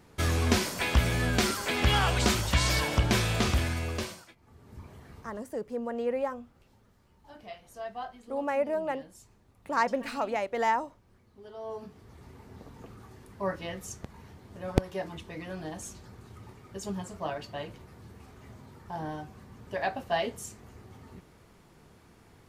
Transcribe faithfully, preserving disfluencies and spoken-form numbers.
อ่านหนังสือพิมพ์วันนี้หรือยัง Okay, so I bought these รู้ไหมเรื่องนั้นกลายเป็นข่าวใหญ่ไปแล้ว Little orchids. They don't really get much bigger than this. This one has a flower spike. Uh, they're epiphytes.